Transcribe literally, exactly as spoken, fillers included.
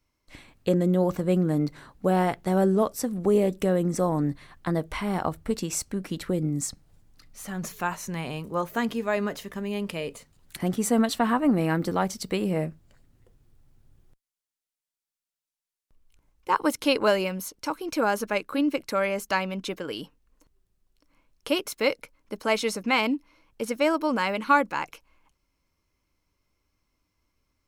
In the north of England, where there are lots of weird goings-on and a pair of pretty spooky twins. Sounds fascinating. Well, thank you very much for coming in, Kate. Thank you so much for having me. I'm delighted to be here. That was Kate Williams talking to us about Queen Victoria's Diamond Jubilee. Kate's book, The Pleasures of Men, is available now in hardback